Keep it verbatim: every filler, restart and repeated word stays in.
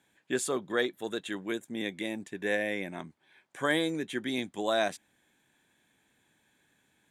Just so grateful that you're with me again today, and I'm praying that you're being blessed.